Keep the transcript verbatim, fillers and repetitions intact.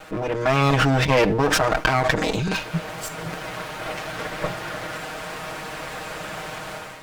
with a man who had books on alchemy.